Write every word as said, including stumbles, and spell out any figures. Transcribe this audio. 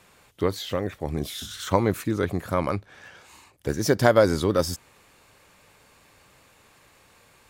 Du hast es schon angesprochen, ich schaue mir viel solchen Kram an. Das ist ja teilweise so, dass es